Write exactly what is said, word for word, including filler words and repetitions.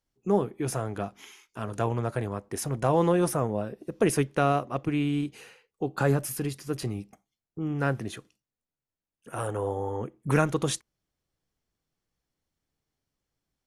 の予算があの ダオ の中にはあって、その ダオ の予算はやっぱりそういったアプリを開発する人たちに、んなんて言うんでしょう、あのグラントとして